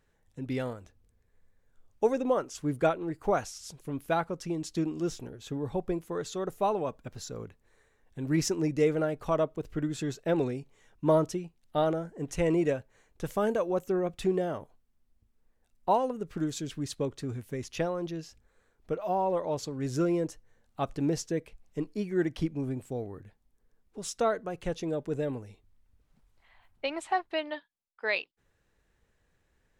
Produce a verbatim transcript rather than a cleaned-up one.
and beyond. Over the months, we've gotten requests from faculty and student listeners who were hoping for a sort of follow-up episode. And recently, Dave and I caught up with producers Emily, Monty, Anna, and Tanita to find out what they're up to now. All of the producers we spoke to have faced challenges, but all are also resilient, optimistic, and eager to keep moving forward. We'll start by catching up with Emily. Things have been great.